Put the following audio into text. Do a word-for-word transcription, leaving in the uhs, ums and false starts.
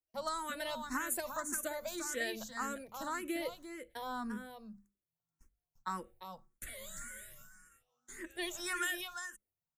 Hello, I'm gonna pass out from starvation. Um, can I get, um, um, out, out. There's E M S.